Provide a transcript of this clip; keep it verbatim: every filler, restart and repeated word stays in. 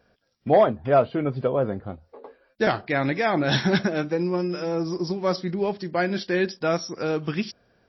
Moin, ja, schön, dass ich dabei sein kann. Ja, gerne, gerne. Wenn man äh, so, sowas wie du auf die Beine stellt, das äh, berichten